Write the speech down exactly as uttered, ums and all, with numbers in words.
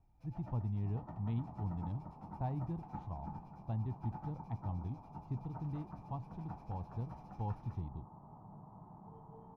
രണ്ടായിരത്തി പതിനേഴ് മെയ് ഒന്നിന് ടൈഗർ ഷ്രോഫ് തന്റെ ട്വിറ്റർ അക്കൗണ്ടിൽ ചിത്രത്തിന്റെ ഫസ്റ്റ് ലുക്ക് പോസ്റ്റർ പോസ്റ്റ് ചെയ്തു.